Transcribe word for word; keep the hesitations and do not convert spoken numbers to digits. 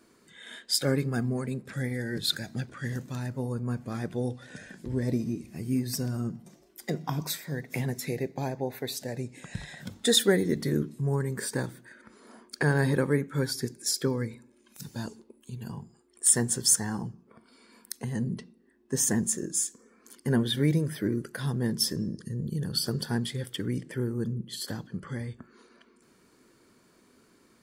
Starting my morning prayers, got my prayer Bible and my Bible ready. I use uh, an Oxford annotated Bible for study. Just ready to do morning stuff. And I had already posted the story about, you know, sense of sound and the senses. And I was reading through the comments and, and, you know, sometimes you have to read through and stop and pray.